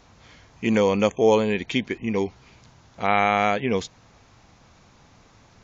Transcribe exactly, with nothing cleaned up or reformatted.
you know, enough oil in it to keep it, you know, uh, you know,